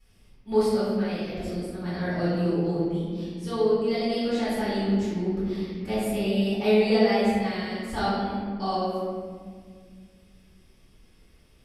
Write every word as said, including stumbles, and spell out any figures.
Most of my episodes naman are audio only. So, nilalagay ko siya sa YouTube kasi I realized na some of